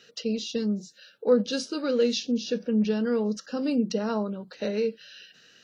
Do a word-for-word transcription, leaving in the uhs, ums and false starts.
expectations or just the relationship in general, it's coming down, okay?